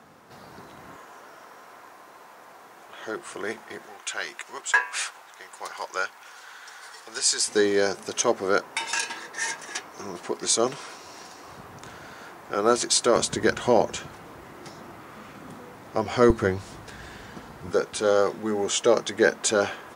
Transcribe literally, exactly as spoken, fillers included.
hopefully it will take. Whoops, it's getting quite hot there. And this is the uh, the top of it. I'll put this on, and as it starts to get hot, I'm hoping that uh, we will start to get uh,